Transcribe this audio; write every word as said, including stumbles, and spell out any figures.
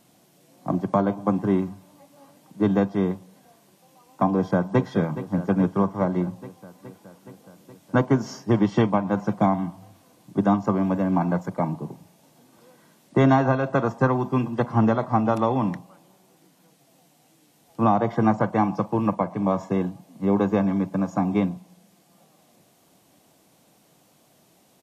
आमचे पालकमंत्री जिल्ह्याचे काँग्रेसचे अध्यक्ष यांच्या नेतृत्वाखाली नक्कीच हे विषय मांडण्याचं काम विधानसभेमध्ये मांडण्याचं काम करू. ते नाही झालं तर रस्त्यावर उतरून तुमच्या खांद्याला खांदा लावून तुम्हाला आरक्षणासाठी आमचा पूर्ण पाठिंबा असेल एवढंच या निमित्तानं सांगेन.